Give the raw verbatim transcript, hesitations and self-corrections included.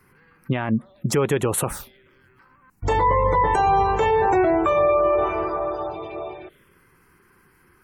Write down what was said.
ഞാൻ ജോജോ ജോസഫ്.